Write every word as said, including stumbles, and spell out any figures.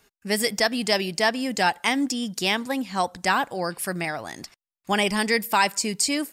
Visit w w w dot m d gambling help dot org for Maryland. one eight hundred five two two